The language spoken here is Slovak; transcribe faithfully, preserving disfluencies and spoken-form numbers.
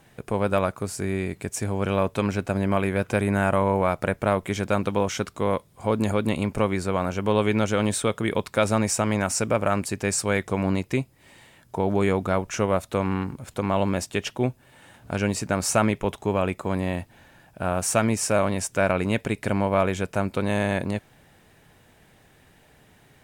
povedal, ako si, keď si hovorila o tom, že tam nemali veterinárov a prepravky, že tam to bolo všetko hodne, hodne improvizované. Že bolo vidno, že oni sú akoby odkázaní sami na seba v rámci tej svojej komunity, koubojov, gaučov v tom, v tom malom mestečku. A že oni si tam sami podkúvali kone, a sami sa o ne starali, neprikrmovali, že tam to ne... ne...